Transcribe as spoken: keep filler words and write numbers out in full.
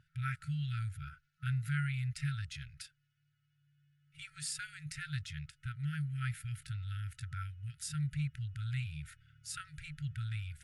black all over, and very intelligent. He was so intelligent that my wife often laughed about what some people believe. Some people believe